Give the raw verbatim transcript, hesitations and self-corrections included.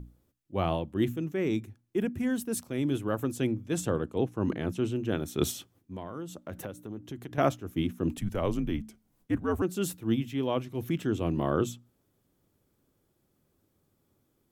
While brief and vague, it appears this claim is referencing this article from Answers in Genesis, Mars, A Testament to Catastrophe from two thousand eight. It references three geological features on Mars: